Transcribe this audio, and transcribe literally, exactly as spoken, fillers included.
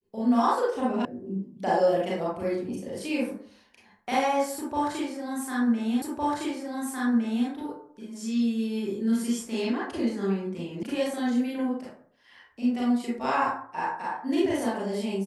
O nosso trabalho da galera que é do apoio administrativo é suporte de lançamento suporte de lançamento de no sistema que eles não entendem, criação de minuta. Então, tipo, ah, a a nem precisava da gente